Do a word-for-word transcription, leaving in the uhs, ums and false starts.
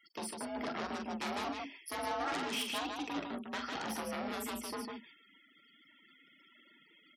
Das ist eine so eine Geschichte nach der Auseinandersetzung